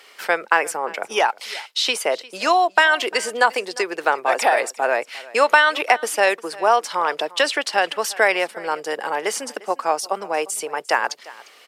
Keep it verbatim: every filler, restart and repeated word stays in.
from Alexandra. Yeah. She said, your boundary... This has nothing to do with the vampires, okay. Grace, by the way. Your boundary episode was well-timed. I've just returned to Australia from London and I listened to the podcast on the way to see my dad.